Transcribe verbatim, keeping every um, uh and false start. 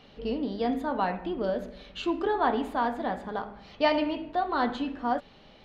केणी यांचा वाढदिवस शुक्रवारी साजरा झाला। या निमित्त माजी खासदार